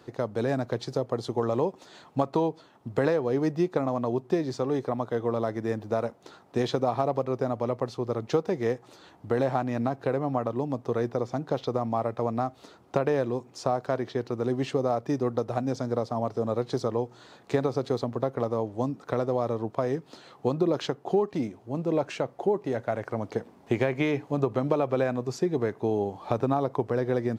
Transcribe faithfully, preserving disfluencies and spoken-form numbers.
ಬೆಲೆಯನ್ನು ಖಚಿತಪಡಿಸಿಕೊಳ್ಳಲು ಮತ್ತು ಬೆಳೆ ವೈವಿಧ್ಯೀಕರಣವನ್ನು ಉತ್ತೇಜಿಸಲು ಈ ಕ್ರಮ ಕೈಗೊಳ್ಳಲಾಗಿದೆ ಎಂದಿದ್ದಾರೆ. ದೇಶದ ಆಹಾರ ಭದ್ರತೆಯನ್ನು ಬಲಪಡಿಸುವುದರ ಜೊತೆಗೆ ಬೆಳೆ ಹಾನಿಯನ್ನು ಕಡಿಮೆ ಮಾಡಲು ಮತ್ತು ರೈತರ ಸಂಕಷ್ಟದ ಮಾರಾಟವನ್ನು ತಡೆಯಲು ಸಹಕಾರಿ ಕ್ಷೇತ್ರದಲ್ಲಿ ವಿಶ್ವದ ಅತಿ ದೊಡ್ಡ ಧಾನ್ಯ ಸಂಗ್ರಹ ಸಾಮರ್ಥ್ಯವನ್ನು ರಚಿಸಲು ಕೇಂದ್ರ ಸಚಿವ ಸಂಪುಟ ಕಳೆದ ಒಂದು ಕಳೆದ ವಾರ ರೂಪಾಯಿ ಒಂದು ಲಕ್ಷ ಕೋಟಿ ಒಂದು ಲಕ್ಷ ಕೋಟಿಯ ಕಾರ್ಯಕ್ರಮಕ್ಕೆ. ಹೀಗಾಗಿ ಒಂದು ಬೆಂಬಲ ಬೆಲೆ ಅನ್ನೋದು ಸಿಗಬೇಕು. ಹದಿನಾಲ್ಕು ಬೆಳೆಗಳಿಗೆ